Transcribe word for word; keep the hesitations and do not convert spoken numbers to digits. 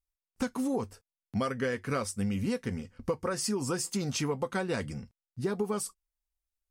«Так вот», — моргая красными веками, попросил застенчиво Бакалягин, «я бы вас